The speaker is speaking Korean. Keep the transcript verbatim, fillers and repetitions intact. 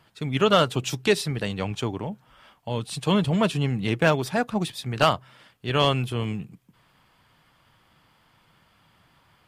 지금 이러다 저 죽겠습니다. 영적으로. 어, 저는 정말 주님 예배하고 사역하고 싶습니다. 이런 좀